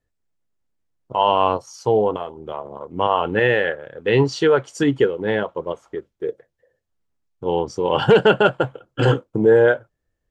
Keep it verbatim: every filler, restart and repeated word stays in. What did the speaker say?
ああ、そうなんだ。まあね、練習はきついけどね、やっぱバスケって。そうそう。ね。